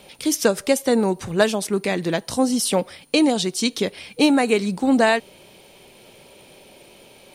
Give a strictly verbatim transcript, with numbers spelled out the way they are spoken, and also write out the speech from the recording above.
Christophe Castano pour l'Agence locale de la transition énergétique et Magali Gondal